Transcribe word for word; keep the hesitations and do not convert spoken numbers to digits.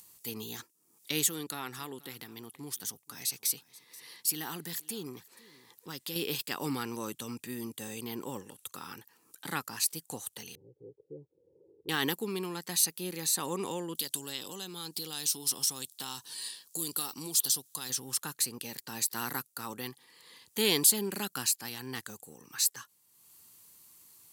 Tinia. Ei suinkaan halu tehdä minut mustasukkaiseksi, sillä Albertine, vaikkei ehkä oman voiton pyyntöinen ollutkaan, rakasti kohteliaisuuksia. Ja aina kun minulla tässä kirjassa on ollut ja tulee olemaan tilaisuus osoittaa, kuinka mustasukkaisuus kaksinkertaistaa rakkauden, teen sen rakastajan näkökulmasta.